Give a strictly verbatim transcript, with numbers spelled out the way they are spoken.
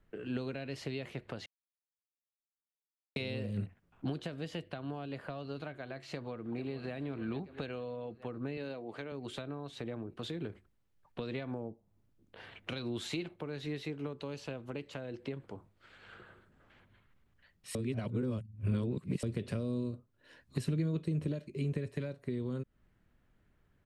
lograr ese viaje espacial. Que mm. muchas veces estamos alejados de otra galaxia por miles de años luz, pero por medio de agujeros de gusano sería muy posible. Podríamos reducir, por así decirlo, toda esa brecha del tiempo. Sí, no, pero no, no, cachado. Eso es lo que me gusta de Interestelar, que bueno,